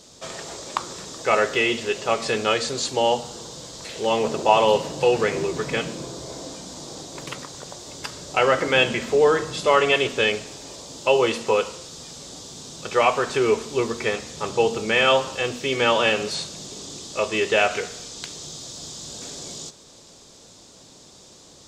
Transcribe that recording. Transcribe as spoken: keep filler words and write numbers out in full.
Got our gauge that tucks in nice and small, along with a bottle of O-ring lubricant. I recommend before starting anything, always put a drop or two of lubricant on both the male and female ends of the adapter.